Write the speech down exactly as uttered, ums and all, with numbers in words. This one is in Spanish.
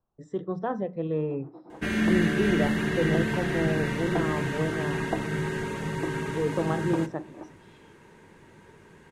circunstancia que le impida tener como una buena, eh, tomar bien esa clase.